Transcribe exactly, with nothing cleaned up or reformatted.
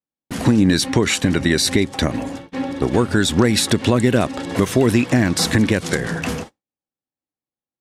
Queen is pushed into the escape tunnel. The workers race to plug it up before the ants can get there.